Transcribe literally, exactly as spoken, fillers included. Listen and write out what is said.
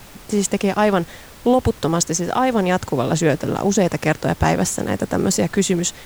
siis tekee aivan loputtomasti, siis aivan jatkuvalla syötöllä useita kertoja päivässä näitä tämmöisiä kysymys,